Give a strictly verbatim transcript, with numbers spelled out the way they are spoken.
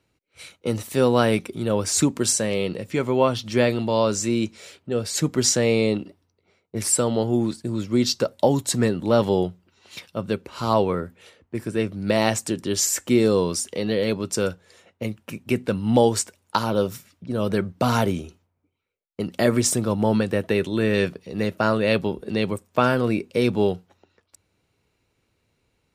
and feel like, you know, a Super Saiyan. If you ever watched Dragon Ball Z, you know, a Super Saiyan is someone who's who's reached the ultimate level of their power because they've mastered their skills and they're able to and get the most out of, you know, their body in every single moment that they live, and they finally able and they were finally able